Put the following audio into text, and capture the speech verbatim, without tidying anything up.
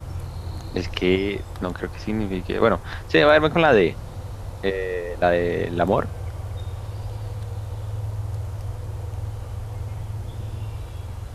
Es que no creo que signifique. Bueno, sí, va a irme con la D. Eh, la del amor.